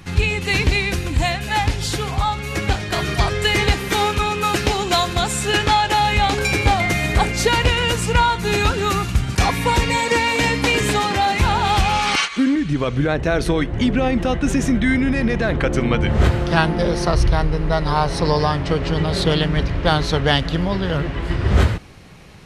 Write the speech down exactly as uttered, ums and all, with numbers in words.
Gidelim hemen şu anda, kapat telefonunu bulamasın arayanda. Açarız radyoyu, kafa nereye biz oraya. Ünlü diva Bülent Ersoy, İbrahim Tatlıses'in düğününe neden katılmadı? Kendi esas kendinden hasıl olan çocuğuna söylemedikten sonra ben kim oluyorum?